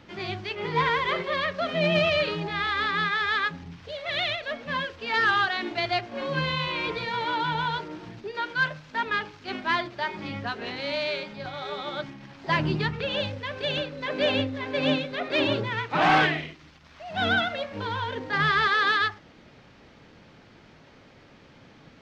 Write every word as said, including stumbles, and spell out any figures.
Cabellos, la guillotina, tina, tina, tina, tina. ¡Ay! No me importa.